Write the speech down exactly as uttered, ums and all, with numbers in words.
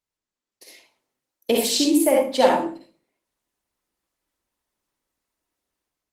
If she said jump,